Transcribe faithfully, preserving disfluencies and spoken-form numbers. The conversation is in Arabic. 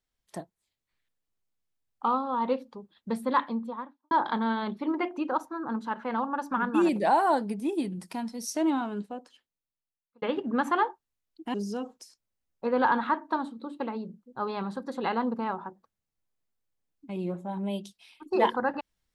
اه عرفته، بس لا انتي عارفه انا الفيلم ده جديد اصلا، انا مش عارفاه، انا اول مره اسمع عنه على جديد، فكره. اه جديد، كان في السينما من فترة. في العيد مثلا؟ آه، بالظبط. ايه ده؟ لا انا حتى ما شفتوش في العيد، او يعني ما شفتش الاعلان بتاعه حتى. ايوه فاهماكي. بصي لا. اتفرجي